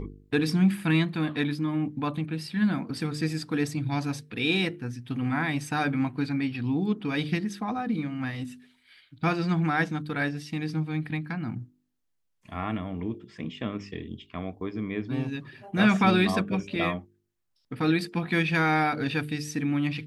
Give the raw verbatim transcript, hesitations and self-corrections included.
Eles não enfrentam, eles não botam empecilho, não. Se vocês escolhessem rosas pretas e tudo mais, sabe? Uma coisa meio de luto, aí eles falariam, mas rosas normais, naturais, assim, eles não vão encrencar, não. Ah, não, luto sem chance. A gente quer uma coisa Mas, mesmo é, não, eu assim, falo isso é alta porque astral. eu falo isso porque eu já, eu já fiz cerimônia